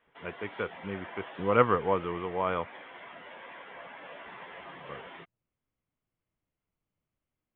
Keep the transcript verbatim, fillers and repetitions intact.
I think that's maybe fifteen, whatever it was. It was a while.